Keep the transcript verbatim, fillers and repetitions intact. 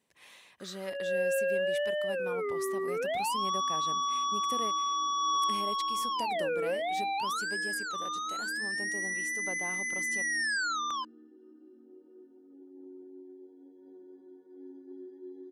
že, že si viem vyšperkovať malú postavu. Ja to proste nedokážem. Niektoré herečky sú tak dobré, že proste vedia si povedať, že teraz tu mám tento jeden výstup a dá ho proste jak...